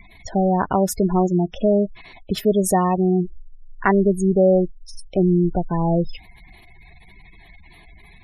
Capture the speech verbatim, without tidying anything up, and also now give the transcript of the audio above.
teuer aus dem Hause Mackay. Ich würde sagen, angesiedelt im Bereich